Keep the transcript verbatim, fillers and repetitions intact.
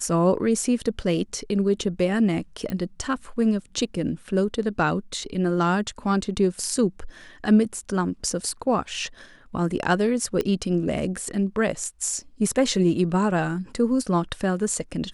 Saw received a plate in which a bare neck and a tough wing of chicken floated about in a large quantity of soup amidst lumps of squash, while the others were eating legs and breasts, especially Ibarra, to whose lot fell the second